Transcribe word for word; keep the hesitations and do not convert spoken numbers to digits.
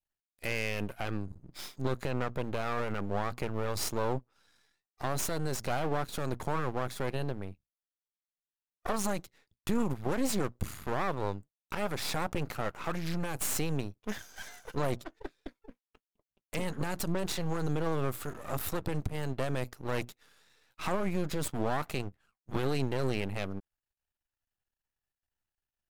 and I'm looking up and down, and I'm walking real slow. All of a sudden, this guy walks around the corner and walks right into me. I was like, dude, what is your problem? I have a shopping cart. How did you not see me? Like, and not to mention we're in the middle of a, fr- a flipping pandemic. Like, how are you just walking willy-nilly and having